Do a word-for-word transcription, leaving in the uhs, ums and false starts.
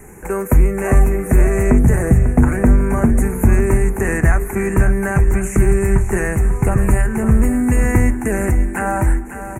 Don't feel elevated, I'm not motivated. I feel unappreciated, got me eliminated. Ah.